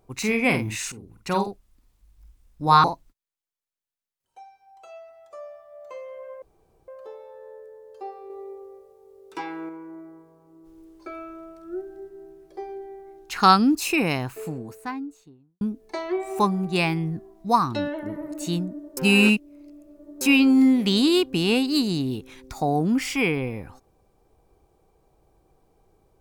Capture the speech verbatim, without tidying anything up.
之任蜀州。王城阙辅三秦，烽烟望五津。与君离别意，同是